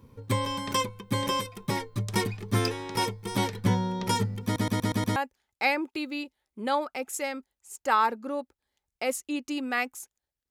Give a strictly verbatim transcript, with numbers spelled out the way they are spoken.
M TV, णव x M, star group, S E T max,